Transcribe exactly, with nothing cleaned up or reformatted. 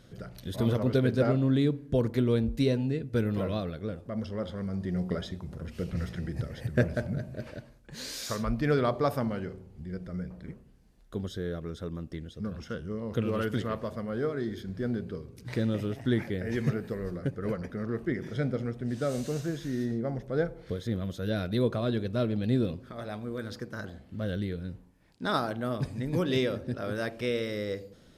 Estamos a punto de meterlo en un lío porque lo entiende, pero no claro. lo habla, claro. Vamos a hablar salmantino clásico, por respeto a nuestro invitado, si te parece, ¿no? Salmantino de la Plaza Mayor, directamente. ¿Cómo se habla el salmantino? No lo sé, yo que a veces a la Plaza Mayor y se entiende todo. Que nos lo explique. Ahí hemos de todos los lados, pero bueno, que nos lo explique. Presentas a nuestro invitado entonces y vamos para allá. Pues sí, vamos allá. Diego Caballo, ¿qué tal? Bienvenido. Hola, muy buenas, ¿qué tal? Vaya lío, ¿eh? No, no, ningún lío. La verdad que